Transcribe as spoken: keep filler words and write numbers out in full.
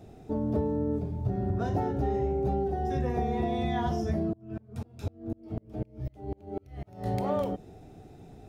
But today, today I sing. Whoa!